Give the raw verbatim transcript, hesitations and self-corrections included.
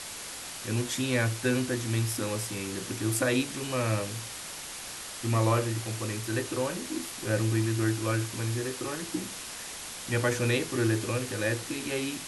Eu não tinha tanta dimensão assim ainda, porque eu saí de uma, de uma loja de componentes eletrônicos, eu era um vendedor de loja de componentes eletrônicos, me apaixonei por eletrônica, elétrica, e aí